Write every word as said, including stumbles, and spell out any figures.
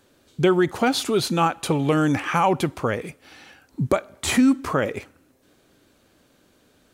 Their request was not to learn how to pray, but to pray.